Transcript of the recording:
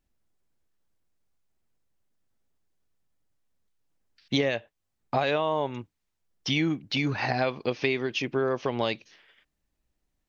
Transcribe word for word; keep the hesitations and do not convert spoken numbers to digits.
Yeah. I um do you do you have a favorite superhero from like